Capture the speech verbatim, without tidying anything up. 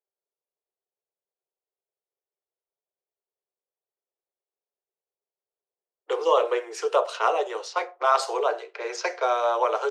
Đúng rồi, mình sưu tập khá là nhiều sách, đa số là những cái sách, ờ, gọi là, hơi